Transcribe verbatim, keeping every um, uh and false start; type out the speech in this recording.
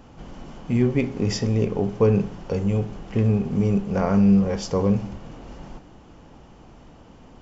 Yurick recently opened a new Plain Naan restaurant